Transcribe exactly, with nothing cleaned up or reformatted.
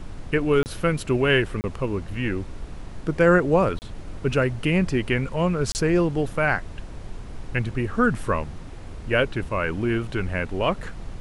It was fenced away from the public view, but there it was, a gigantic and unassailable fact, and to be heard from. Yet if I lived and had luck,